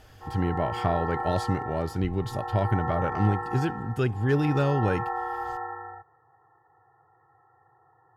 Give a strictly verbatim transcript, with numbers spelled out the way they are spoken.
to me about how like awesome it was, and he would stop talking about it. I'm like, is it like really though? Like,